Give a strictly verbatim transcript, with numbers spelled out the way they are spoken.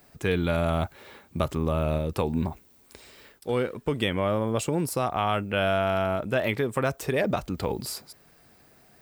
til uh, Battletoaden da. Og på Game Boy-versjonen så er det, det er egentlig, for det er tre Battletoads.